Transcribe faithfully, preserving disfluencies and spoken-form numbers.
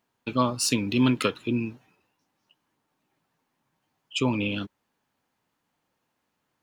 แล้วก็สิ่งที่มันเกิดขึ้น ช่วงนี้ครับ